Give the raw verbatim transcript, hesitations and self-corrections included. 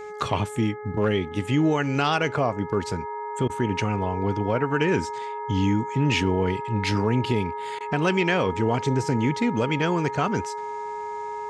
coffee break. If you are not a coffee person, feel free to join along with whatever it is you enjoy drinking. And let me know if you're watching this on YouTube. Let me know in the comments.